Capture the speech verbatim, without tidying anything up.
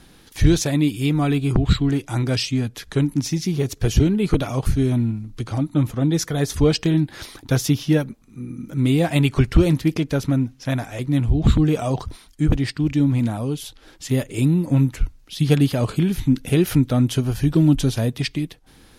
für seine ehemalige Hochschule engagiert. Könnten Sie sich jetzt persönlich oder auch für Ihren Bekannten- und Freundeskreis vorstellen, dass sich hier mehr eine Kultur entwickelt, dass man seiner eigenen Hochschule auch über das Studium hinaus sehr eng und sicherlich auch helfend, helfend dann zur Verfügung und zur Seite steht?